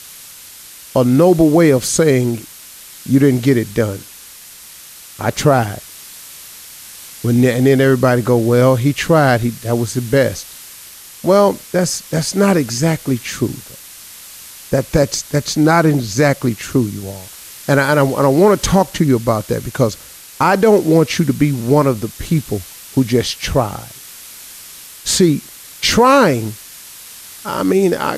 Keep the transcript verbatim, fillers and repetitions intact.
a noble way of saying you didn't get it done. I tried. When and then everybody go, well, he tried. He that was the best. Well, that's that's not exactly true. That that's that's not exactly true, you all. And I, and I, and I want to talk to you about that, because I don't want you to be one of the people who just tried. See, trying, I mean, I,